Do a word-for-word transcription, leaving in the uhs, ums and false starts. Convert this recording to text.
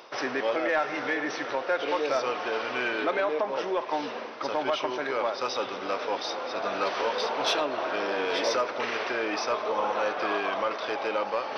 C'est les voilà. premiers arrivés, les supporters, je crois que ça... Non mais en tant que joueur, quand, quand on voit comme ça les voit. Ça, ça donne de la force, ça donne de la force. Et ils savent qu'on était, ils savent qu'on a été maltraités là-bas.